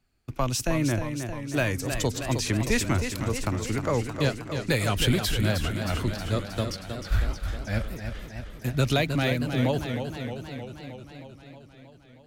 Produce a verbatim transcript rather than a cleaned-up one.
de Palestijnen leidt. Of tot antisemitisme. Dat kan natuurlijk ook. Ja, nee, absoluut. Nee, maar, maar goed, dat, dat, dat, dat, dat lijkt mij een onmogelijk.